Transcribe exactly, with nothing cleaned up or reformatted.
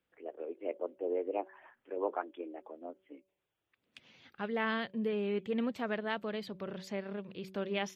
que la provincia de Pontevedra provocan quien la conoce. Habla de, tiene mucha verdad por eso, por ser historias